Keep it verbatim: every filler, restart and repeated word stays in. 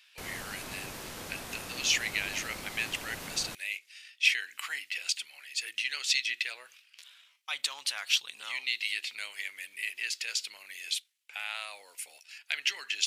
and then and th those three guys were at my men's breakfast, and they shared great testimonies. Uh, do you know C J Taylor? I don't actually know. You need to get to know him, and, and his testimony is powerful. I mean, George is